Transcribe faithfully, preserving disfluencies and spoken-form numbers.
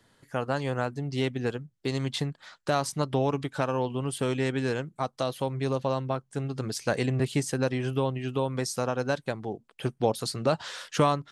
tekrardan yöneldim diyebilirim. Benim için de aslında doğru bir karar olduğunu söyleyebilirim. Hatta son bir yıla falan baktığımda da mesela elimdeki hisseler yüzde on, yüzde on beş zarar ederken bu Türk borsasında şu an